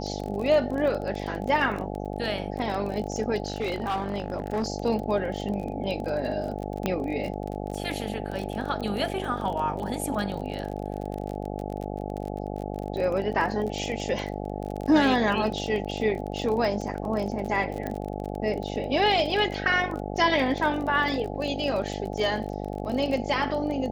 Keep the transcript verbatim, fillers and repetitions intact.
五月不是有个长假吗？对，看有没有机会去一趟那个波士顿或者是那个纽约。确实是可以，挺好，纽约非常好玩，我很喜欢纽约。对，我就打算去去，嗯，然后去去去问一下，问一下家里人，可以去，因为因为他家里人上班也不一定有时间。我那个加东那个